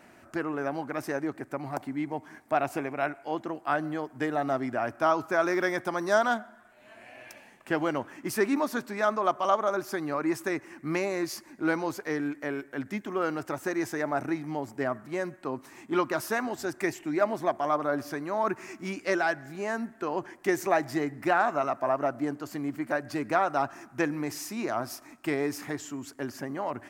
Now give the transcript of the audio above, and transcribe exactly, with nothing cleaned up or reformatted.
pero le damos gracias a Dios que estamos aquí vivos para celebrar otro año de la Navidad. ¿Está usted alegre en esta mañana? Qué bueno. Y seguimos estudiando la palabra del Señor, y este mes lo hemos, el, el, el título de nuestra serie se llama Ritmos de Adviento, y lo que hacemos es que estudiamos la palabra del Señor, y el Adviento, que es la llegada, la palabra Adviento significa llegada del Mesías, que es Jesús el Señor.